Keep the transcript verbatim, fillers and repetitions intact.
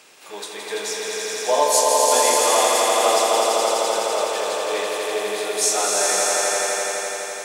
Of course, because whilst medieval art does offer touches with forms of salé,